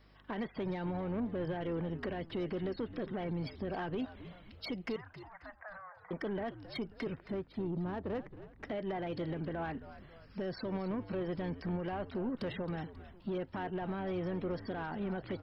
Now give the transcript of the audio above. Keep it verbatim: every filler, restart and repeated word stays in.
አነስተኛ መሆኑን በዛሬው ንግግራቸው የገለጹት ጠቅላይ ሚኒስትር አብይ ችግር እንቅላት ችግር ፈቺ ማድረግ ቀላል አይደለም ብለዋል። በሰሞኑ ፕሬዝዳንት ሙላቱ ተሾመ የፓርላማ የዘንድሮ ስራ የመክፈቻ